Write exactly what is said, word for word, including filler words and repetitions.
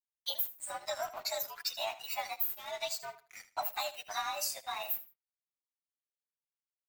Insbesondere untersuchte er Differentialrechnung auf algebraische Weise.